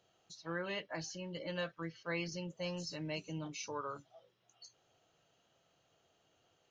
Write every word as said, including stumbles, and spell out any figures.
Through it, I seem to end up rephrasing things and making them shorter.